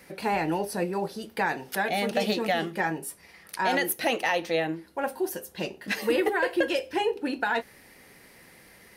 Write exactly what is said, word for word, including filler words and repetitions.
Okay, and also your heat gun. Don't and forget the heat your gun. heat guns. Um, and it's pink, Adrian. Well, of course it's pink. Wherever I can get pink, we buy